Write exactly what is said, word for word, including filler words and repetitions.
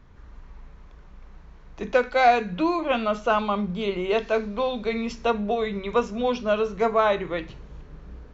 Ты такая дура на самом деле, я так долго не с тобой, невозможно разговаривать.